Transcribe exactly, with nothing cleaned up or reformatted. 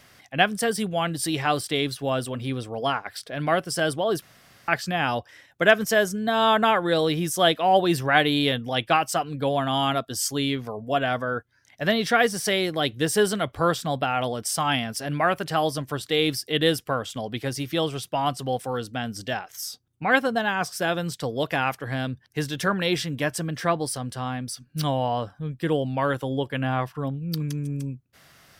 And Evan says he wanted to see how Staves was when he was relaxed. And Martha says, well, he's relaxed now. But Evan says, no, not really. He's like always ready and like got something going on up his sleeve or whatever. And then he tries to say like, this isn't a personal battle, it's science. And Martha tells him for Staves, it is personal because he feels responsible for his men's deaths. Martha then asks Evans to look after him. His determination gets him in trouble sometimes. Aw, good old Martha looking after him.